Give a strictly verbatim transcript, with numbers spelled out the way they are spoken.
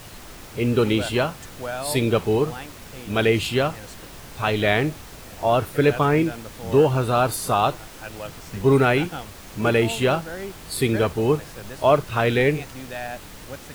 Indonesia, Singapore, Malaysia, Thailand और Philippine दो हज़ार सात, ब्रुनाई, मलेशिया, सिंगापुर और थाईलैंड